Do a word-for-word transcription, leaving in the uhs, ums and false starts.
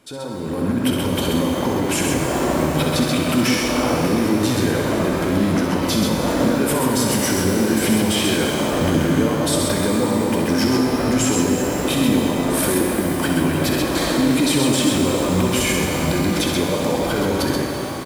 Concerne la lutte contre la corruption, une pratique qui touche à des niveaux divers des pays du continent. Les réformes institutionnelles et financières de l'U E A sont également à l'ordre du jour du sommet qui en fait une priorité. Une question aussi de l'adoption des multiples rapports présentés